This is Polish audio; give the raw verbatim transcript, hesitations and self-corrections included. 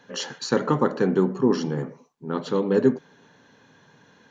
Lecz sarkofag ten był próżny, na co medyk